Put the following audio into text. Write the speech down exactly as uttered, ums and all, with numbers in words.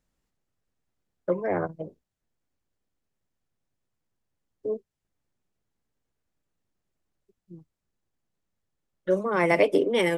Đúng rồi. Ừ, đúng rồi, là cái điểm nào